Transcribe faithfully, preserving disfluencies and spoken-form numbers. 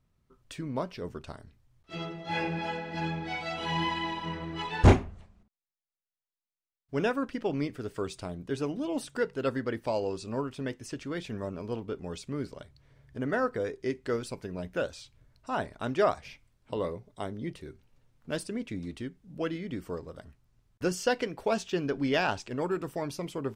too much overtime. Whenever people meet for the first time, there's a little script that everybody follows in order to make the situation run a little bit more smoothly. In America, it goes something like this. Hi, I'm Josh. Hello, I'm YouTube. Nice to meet you, YouTube. What do you do for a living? The second question that we ask in order to form some sort of